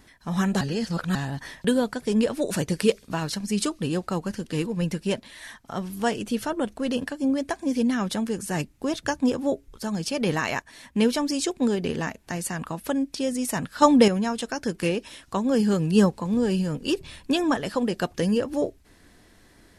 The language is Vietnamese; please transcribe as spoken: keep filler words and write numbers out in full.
hoàn toàn lý hoặc là đưa các cái nghĩa vụ phải thực hiện vào trong di chúc để yêu cầu các thừa kế của mình thực hiện. Vậy thì pháp luật quy định các cái nguyên tắc như thế nào trong việc giải quyết các nghĩa vụ do người chết để lại ạ? Nếu trong di chúc người để lại tài sản có phân chia di sản không đều nhau cho các thừa kế, có người hưởng nhiều, có người hưởng ít, nhưng mà lại không đề cập tới nghĩa vụ,